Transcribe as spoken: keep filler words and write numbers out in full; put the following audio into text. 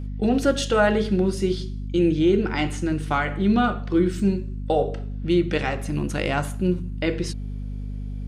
Umsatzsteuerlich muss ich in jedem einzelnen Fall immer prüfen, ob, wie bereits in unserer ersten Episode